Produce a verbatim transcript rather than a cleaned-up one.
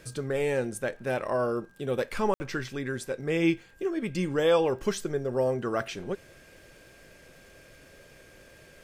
demands that, that are, you know, that come onto church leaders that may, you know, maybe derail or push them in the wrong direction? What